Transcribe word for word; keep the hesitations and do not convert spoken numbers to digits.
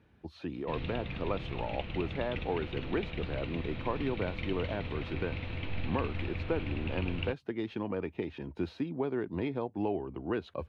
C or bad cholesterol who has had or is at risk of having a cardiovascular adverse event. Merck is studying an investigational medication to see whether it may help lower the risk of